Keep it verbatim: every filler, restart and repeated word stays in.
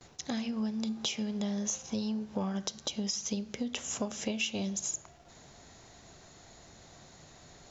I went to the sea world to see beautiful fishes.